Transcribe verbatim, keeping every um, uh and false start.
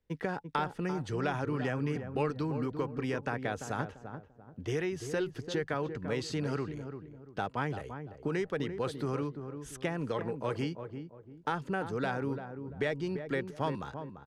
का आफ्नै झोलाहरू ल्याउने बढ्दो लोकप्रियताका साथ धेरै सेल्फ चेकआउट मेसिनहरूले तपाईलाई कुनै पनि वस्तुहरू स्क्यान गर्नु अघि आफ्ना झोलाहरू ब्यागिङ प्लेटफर्ममा